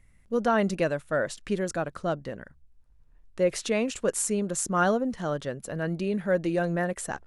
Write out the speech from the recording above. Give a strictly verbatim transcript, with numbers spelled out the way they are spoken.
We'll dine together first. Peter's got a club dinner." They exchanged what seemed a smile of intelligence, and Undine heard the young man accept.